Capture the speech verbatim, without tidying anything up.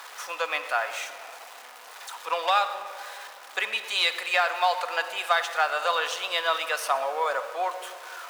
fundamentais. Por um lado, permitia criar uma alternativa à Estrada da Lajinha na ligação ao aeroporto,